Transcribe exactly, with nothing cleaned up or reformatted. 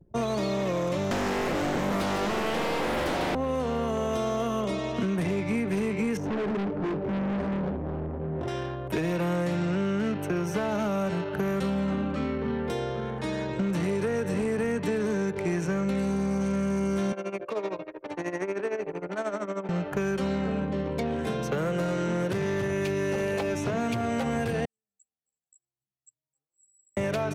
भीगी भीगी तेरा इंतजार करूं, धीरे धीरे दिल की ज़मीन को तेरे नाम करूं। सनम रे सनम रे मेरा